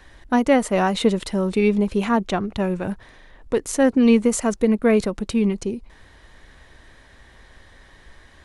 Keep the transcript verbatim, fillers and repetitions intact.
I dare say I should have told you even if he had jumped over, but certainly this has been a great opportunity.